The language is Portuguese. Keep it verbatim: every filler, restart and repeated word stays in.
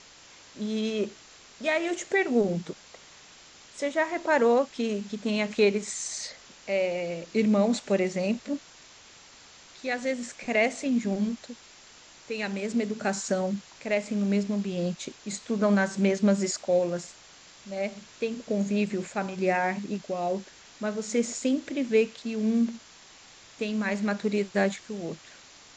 E, e aí eu te pergunto, você já reparou que, que tem aqueles é, irmãos, por exemplo, que às vezes crescem junto, têm a mesma educação, crescem no mesmo ambiente, estudam nas mesmas escolas, né? Tem convívio familiar igual, mas você sempre vê que um tem mais maturidade que o outro.